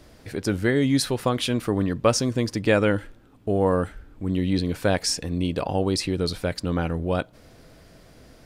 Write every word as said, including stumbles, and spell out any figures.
It's a very useful function for when you're bussing things together or when you're using effects and need to always hear those effects no matter what.